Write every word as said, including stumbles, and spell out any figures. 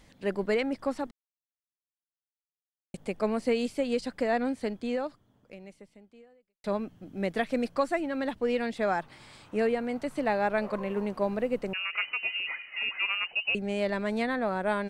Recuperé mis cosas, este, ¿cómo se dice? Y ellos quedaron sentidos en ese sentido de que yo me traje mis cosas y no me las pudieron llevar. Y obviamente se la agarran con el único hombre que tengo. Y media de la mañana lo agarraron.